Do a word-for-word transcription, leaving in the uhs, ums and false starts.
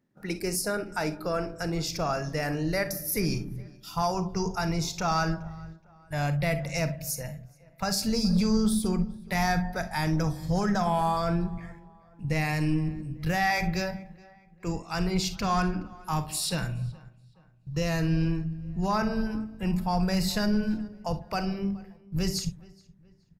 application icon uninstall. Then let's see how to uninstall uh, that apps. Firstly, you should tap and hold on, then drag to uninstall option. Then one information open which